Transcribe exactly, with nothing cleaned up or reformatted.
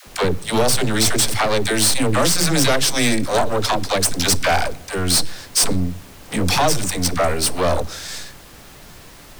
But you also in your research have highlighted there's, you know, narcissism is actually a lot more complex than just bad. There's some, you know, positive things about it as well.